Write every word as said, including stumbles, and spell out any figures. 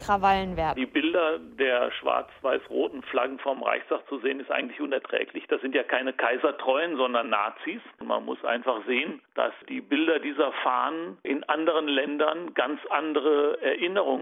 Krawallen werden. Die Bilder der schwarz-weiß-roten Flaggen vom Reichstag zu sehen, ist eigentlich unerträglich. Das sind ja keine Kaisertreuen, sondern Nazis. Man muss einfach sehen, dass die Bilder dieser Fahnen in anderen Ländern ganz andere Erinnerungen